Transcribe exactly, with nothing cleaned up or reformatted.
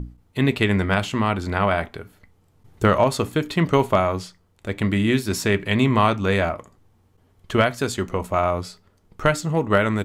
indicating the master mod is now active. There are also fifteen profiles that can be used to save any mod layout. To access your profiles, press and hold right on the